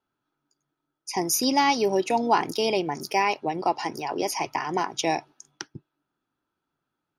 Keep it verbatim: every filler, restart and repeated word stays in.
陳師奶要去中環基利民街搵個朋友一齊打麻雀